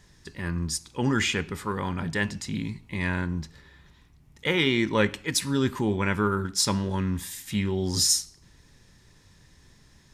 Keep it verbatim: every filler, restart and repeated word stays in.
and ownership of her own identity. And A, like, it's really cool whenever someone feels